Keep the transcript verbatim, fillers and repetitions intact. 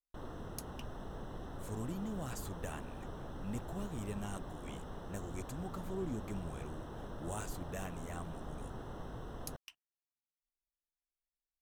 Bũrũri-inĩ wa Sudan nĩ kwagĩire na ngũĩ na gũgĩtumũka bũrũri ũngĩ mwerũ wa Sudan ya mũhuro.